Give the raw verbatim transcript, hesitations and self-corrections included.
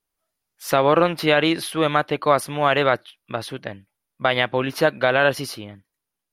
Zaborrontziari su emateko asmoa ere bazuten, baina poliziak galarazi zien.